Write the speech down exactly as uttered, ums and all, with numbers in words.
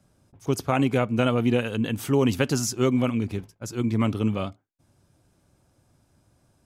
kurz Panik gehabt und dann aber wieder entflohen. Ich wette, es ist irgendwann umgekippt, als irgendjemand drin war.